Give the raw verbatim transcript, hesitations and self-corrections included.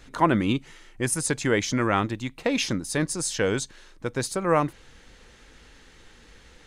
economy is the situation around education. The census shows that there's still around